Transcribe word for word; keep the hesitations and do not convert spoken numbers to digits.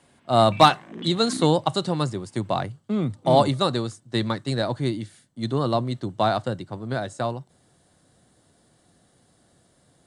Uh, but even so, after twelve months, they will still buy. Mm. Or mm. if not, they will, they might think that, okay, if you don't allow me to buy after the deconfirmation, I sell.